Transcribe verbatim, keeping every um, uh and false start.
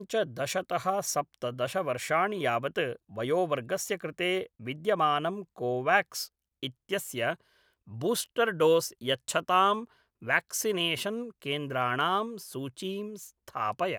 पञ्चदशतः सप्तदश वर्षाणि यावत् वयोवर्गस्य कृते विद्यमानं कोवाक्स् इत्यस्य बूस्टर् डोस् यच्छतां व्याक्सिनेषन् केन्द्राणां सूचीं स्थापय।